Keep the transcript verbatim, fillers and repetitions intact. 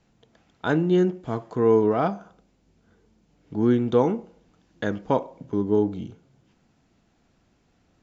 Onion Pakora Gyudon and Pork Bulgogi